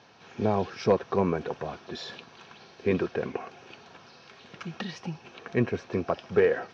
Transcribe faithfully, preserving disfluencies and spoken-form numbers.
Now, short comment about this Hindu temple. Interesting. Interesting, but bare.